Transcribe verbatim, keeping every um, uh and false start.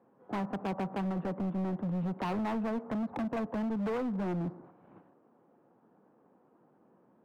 com essa plataforma de atendimento digital e nós já estamos completando dois anos.